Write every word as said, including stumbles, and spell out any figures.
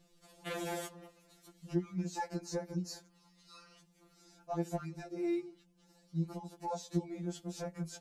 Dream is second seconds. I find that A equals plus two meters per second.